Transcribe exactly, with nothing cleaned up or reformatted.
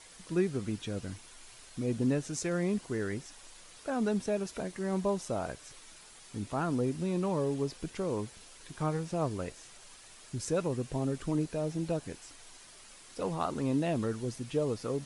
took leave of each other, made the necessary inquiries, found them satisfactory on both sides, and finally Leonora was betrothed to Carrizales, who settled upon her twenty thousand ducats. So hotly enamored was the jealous old